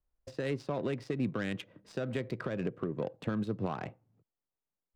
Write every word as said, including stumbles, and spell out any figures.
Salt Lake City branch, subject to credit approval. Terms apply.